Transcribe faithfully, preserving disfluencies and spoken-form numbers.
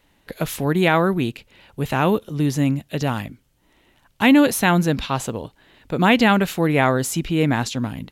a forty-hour week without losing a dime. I know it sounds impossible, but my Down to forty Hours C P A Mastermind